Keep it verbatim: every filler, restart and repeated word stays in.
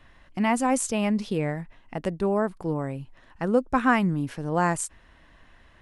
And as I stand here at the door of glory, I look behind me for the last